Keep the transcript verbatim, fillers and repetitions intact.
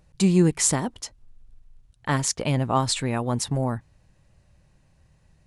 "Do you accept?" asked Anne of Austria once more.